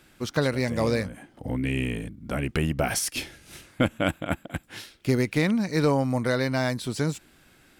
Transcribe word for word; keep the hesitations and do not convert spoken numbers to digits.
Euskal Herrian gaude. Hone, dans les Pays Basques. Quebecen edo Montrealen hain zuzen?